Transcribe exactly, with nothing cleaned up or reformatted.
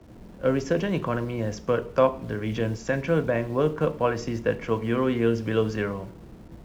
A resurgent economy has spurred talk the region's central bank will curb policies that drove euro yields below zero